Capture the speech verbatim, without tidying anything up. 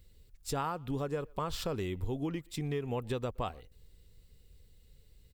চা দুই হাজার পাঁচ সালে ভৌগোলিক চিহ্নের মর্যাদা পায়।